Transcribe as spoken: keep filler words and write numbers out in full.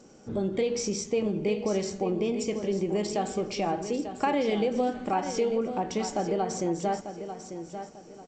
întreg sistem de corespondențe prin diverse asociații care relevă traseul acesta de la senzație.